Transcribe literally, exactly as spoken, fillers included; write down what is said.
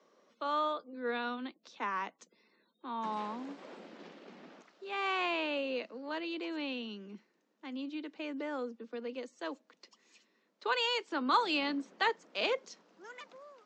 full-grown cat. Aww. Yay! What are you doing? I need you to pay the bills before they get soaked. twenty-eight simoleons? That's it?